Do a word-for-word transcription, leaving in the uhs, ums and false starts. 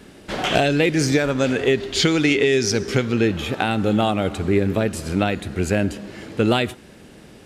Uh, ladies and gentlemen, it truly is a privilege and an honour to be invited tonight to present the life